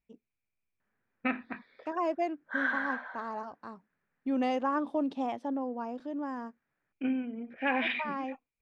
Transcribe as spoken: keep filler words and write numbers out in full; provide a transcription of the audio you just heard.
กลายเป็น อ้าว ตายแล้ว อ้าว อยู่ในร่างคนแคะ Snow White ขึ้นมา อืม ค่ะ บ๊ายบาย